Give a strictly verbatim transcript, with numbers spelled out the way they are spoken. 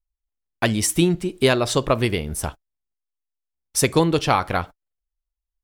agli istinti e alla sopravvivenza. Secondo chakra.